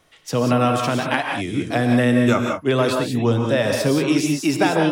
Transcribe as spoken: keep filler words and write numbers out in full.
So, and then I was trying to at you and then yeah. realised that you weren't there. So is, is that all